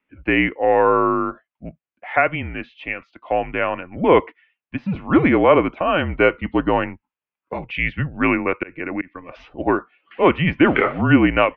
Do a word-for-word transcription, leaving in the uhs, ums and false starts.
they are having this chance to calm down and look, this is really a lot of the time that people are going, oh, geez, we really let that get away from us. Or, oh, geez, they're yeah. really not